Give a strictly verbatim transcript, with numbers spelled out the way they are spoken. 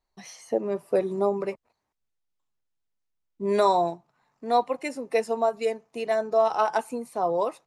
Ay, se me fue el nombre. No, no porque es un queso más bien tirando a, a- a sin sabor.